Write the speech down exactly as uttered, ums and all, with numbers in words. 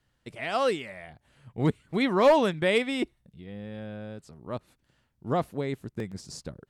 Like, hell yeah. We we rolling, baby. Yeah, it's a rough, rough way for things to start.